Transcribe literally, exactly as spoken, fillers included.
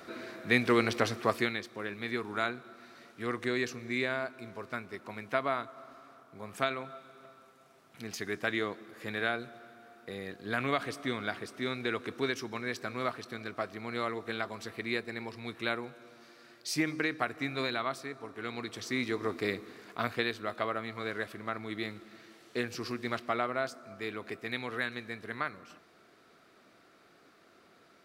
dentro de nuestras actuaciones por el medio rural, yo creo que hoy es un día importante. Comentaba Gonzalo, el secretario general, eh, la nueva gestión, la gestión de lo que puede suponer esta nueva gestión del patrimonio, algo que en la consejería tenemos muy claro, siempre partiendo de la base, porque lo hemos dicho así, yo creo que Ángeles lo acaba ahora mismo de reafirmar muy bien en sus últimas palabras, de lo que tenemos realmente entre manos.